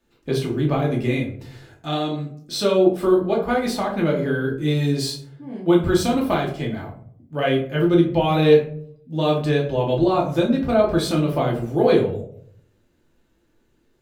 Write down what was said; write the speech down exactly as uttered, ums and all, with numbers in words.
is to rebuy the game. Um, so for what Quag is talking about here is hmm. when Persona five came out, right? Everybody bought it, loved it, blah, blah, blah. Then they put out Persona five Royal.